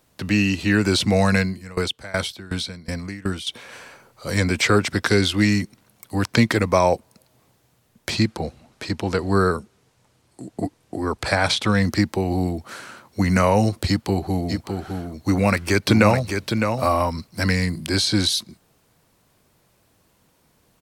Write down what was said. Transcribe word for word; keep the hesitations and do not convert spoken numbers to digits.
to be here this morning, you know, as pastors and, and leaders uh, in the church, because we we're thinking about people, people that we're we're pastoring, people who we know, people who people who we want to get to know, get to know. Um, I mean, this is